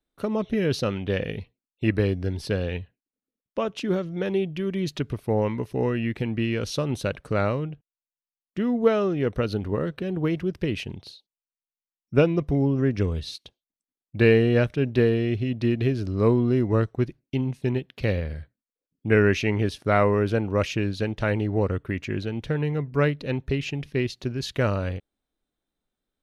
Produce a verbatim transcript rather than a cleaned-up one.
"Come up here some day," he bade them say. "But you have many duties to perform before you can be a sunset cloud. Do well your present work, and wait with patience." Then the pool rejoiced. Day after day he did his lowly work with infinite care, nourishing his flowers and rushes and tiny water creatures, and turning a bright and patient face to the sky